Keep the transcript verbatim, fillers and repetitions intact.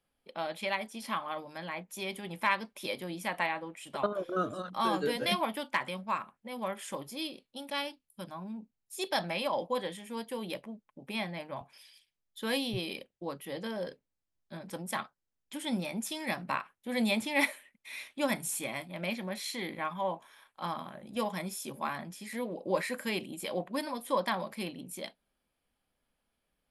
呃，谁来机场了，我们来接，就你发个帖，就一下大家都知道。嗯嗯嗯，对嗯，对，那对对。会儿就打电话，那会儿手机应该可能基本没有，或者是说就也不普遍那种。所以我觉得，嗯，怎么讲，就是年轻人吧，就是年轻人又很闲，也没什么事，然后，呃，又很喜欢，其实我我是可以理解，我不会那么做，但我可以理解。